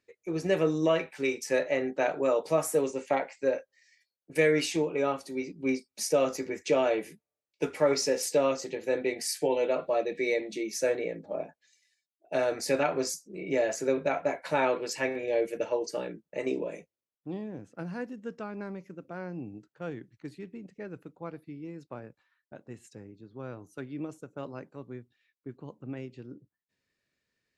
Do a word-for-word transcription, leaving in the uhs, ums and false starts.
it was never likely to end that well. Plus, there was the fact that very shortly after we, we started with Jive, the process started of them being swallowed up by the B M G Sony empire. Um, so that was, yeah, so that, that cloud was hanging over the whole time anyway. Yes. And how did the dynamic of the band cope? Because you'd been together for quite a few years by at this stage as well. So you must have felt like, God, we've we've got the major